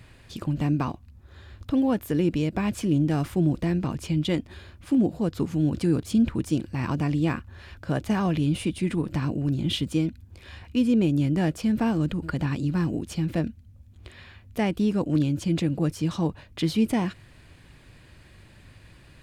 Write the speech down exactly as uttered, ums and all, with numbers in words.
提供担保。通过子类别八七零的父母担保签证，父母或祖父母就有新途径来澳大利亚，可在澳连续居住达五年时间，预计每年的签发额度可达一万五千份。在第一个五年签证过期后，只需在